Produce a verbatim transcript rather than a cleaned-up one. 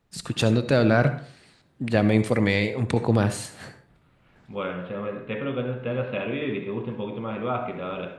Escuchándote hablar, ya me informé un poco más. Bueno, che, te espero que te haya servido y que te guste un poquito más el básquet ahora.